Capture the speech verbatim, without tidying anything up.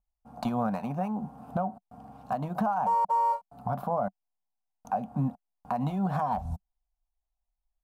Do you want anything? Nope. A new car. What for? A, a new hat.